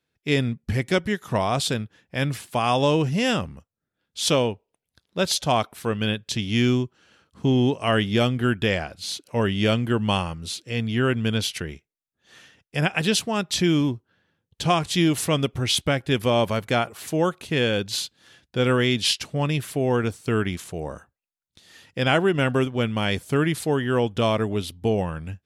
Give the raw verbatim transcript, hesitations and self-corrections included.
in pick up your cross and, and follow him. So let's talk for a minute to you who are younger dads or younger moms and you're in ministry. And I just want to talk to you from the perspective of I've got four kids that are aged twenty-four to thirty-four. And I remember when my thirty-four-year-old daughter was born,